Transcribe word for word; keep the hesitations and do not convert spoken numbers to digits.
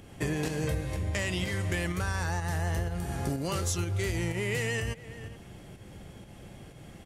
and you've been mine once again.